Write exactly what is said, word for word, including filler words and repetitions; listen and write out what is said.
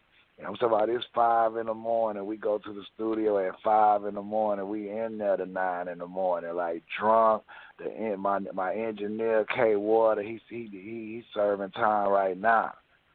You know, I'm talking about it's five in the morning. We go to the studio at five in the morning. We in there to nine in the morning, like drunk. The my my engineer K Water, he he he he's serving time right now.